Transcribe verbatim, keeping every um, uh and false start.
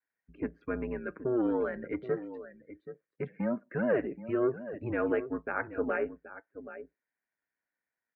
kids swimming in the pool, and it just, it just, it feels good. It feels, you know, like we're back to life, back to life.